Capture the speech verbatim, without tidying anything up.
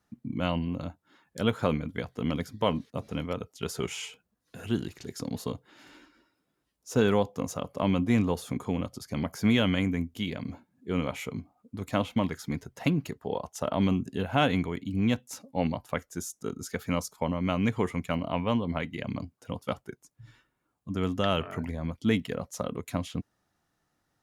men, eller självmedveten, men liksom bara att den är väldigt resursrik liksom. Och så säger åt den så här att ah, men din loss-funktion är att du ska maximera mängden gem i universum. Då kanske man liksom inte tänker på att så här, ah, men i det här ingår inget om att faktiskt det ska finnas kvar några människor som kan använda de här gemen till något vettigt. Och det är väl där problemet ligger, att så här, då kanske